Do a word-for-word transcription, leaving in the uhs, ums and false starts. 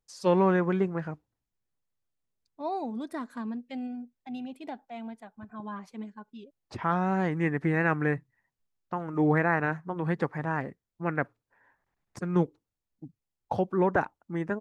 โซโล่เลเวลลิ่งไหมครับโอ้รู้จักค่ะมันเป็นอนิเมะที่ดัดแปลงมาจากมันฮวาใช่ไหมครับพี่ใช่เนี่ยเดี๋ยวพี่แนะนำเลยต้องดูให้ได้นะต้องดูให้จบให้ได้มันแบบสนุกครบรสอ่ะมีตั้ง